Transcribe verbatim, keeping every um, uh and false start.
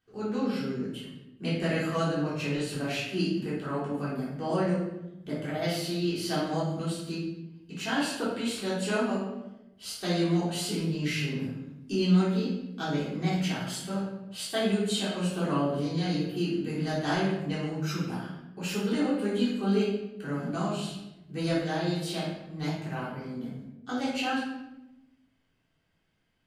одужують. Ми переходимо через важкі випробування болю, депресії, самотності і часто після цього стаємо сильнішими. Іноді, але не часто, стаються оздоровлення, які виглядають немов чуда. Особливо тоді, коли прогноз виявляється неправильним. Але час